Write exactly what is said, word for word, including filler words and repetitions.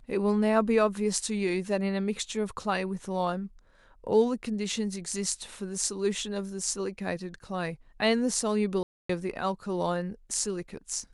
It will now be obvious to you that in a mixture of clay with lime, all the conditions exist for the solution of the silicated clay and the solubility of the alkaline silicates.